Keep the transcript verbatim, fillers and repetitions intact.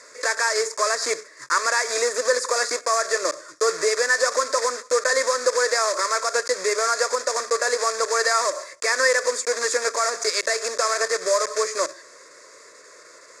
টাকা এই স্কলারশিপ আমরা এলিজিবল স্কলারশিপ পাওয়ার জন্য। তো দেবে না যখন তখন টোটালি বন্ধ করে দেওয়া হোক। আমার কথা হচ্ছে দেবে না যখন তখন টোটালি বন্ধ করে দেওয়া হোক। কেন এরকম স্টুডেন্টের সঙ্গে করা হচ্ছে, এটাই কিন্তু আমার কাছে বড় প্রশ্ন।